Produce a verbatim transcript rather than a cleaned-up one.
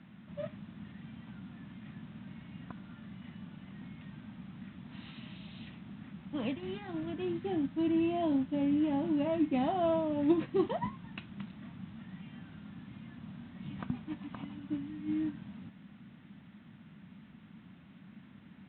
Video, video, video, video, video.